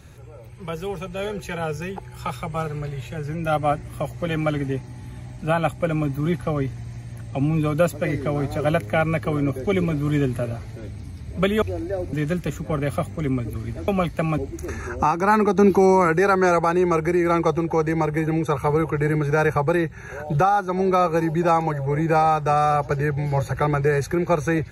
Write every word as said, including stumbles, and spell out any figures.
بزور ته دا ویم چې راځئ ښه خبر ملیشیا زنده‌باد ښه ښکلی ملک دی ځان له خپله مزدوري کوئ او مونځ اودس پکې کوئ چې غلط کار نه کوئ نو ښکلې مزدوري دلته ده بل یو دی دلته شکر دی ښه ښکلې مزدوري ده ملک ته ګرانو کتونکو ډېره مهرباني ملګري ګرانو کتونکو دې ملګري زموږ سره خبرې وکړې ډېرې مزیدارې خبرې دا زموږ غریبي ده مجبوري ده دا په دې موټرسایکل باندې آیسکریم خرڅوي